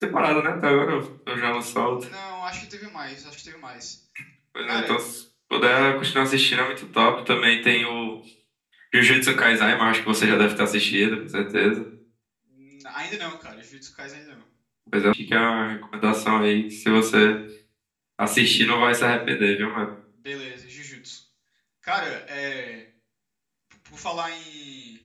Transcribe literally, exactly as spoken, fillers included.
Separado, né? Até agora eu, eu já não solto. Não, acho que teve mais, acho que teve mais. Pois é, Cara, então se puder continuar assistindo é muito top. Também tem o Jujutsu Kaisen, mas acho que você já deve ter assistido, com certeza. hum, ainda não, cara. Jujutsu Kaisen ainda não. Pois é, fica uma recomendação aí que se você assistir não vai se arrepender, viu, mano? Beleza, Jujutsu. Cara, é. Por falar em,